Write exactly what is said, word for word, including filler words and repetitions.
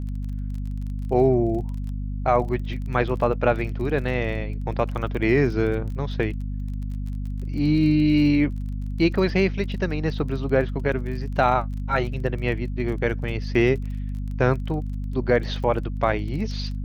Ou algo de, mais voltado para aventura, né? Em contato com a natureza, não sei. E, e aí comecei a refletir também, né, sobre os lugares que eu quero visitar ainda na minha vida, que eu quero conhecer, tanto lugares fora do país,